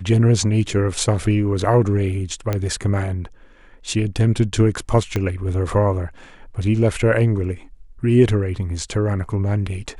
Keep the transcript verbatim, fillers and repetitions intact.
The generous nature of Sophie was outraged by this command. She attempted to expostulate with her father, but he left her angrily, reiterating his tyrannical mandate.